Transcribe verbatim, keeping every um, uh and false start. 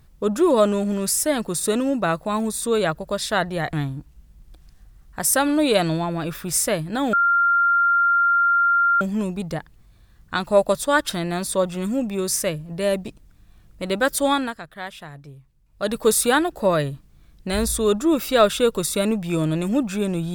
Oduru hɔ no hunu sɛ nkosua no mu baako ahosuo yɛ akokɔsrade a ɛn. Asɛm no yɛ no nwanwa ɛfiri sɛ na ohunu bi da. Anka ɔkɔto atwene nanso ɔdwene ho bio sɛ daabi, mede bɛto wɔn na kakra hwɛ ade. Ɔde kosua no kɔe, nanso oduru fie a ɔhwɛ kosua no bio no ne ho dwiri no yi.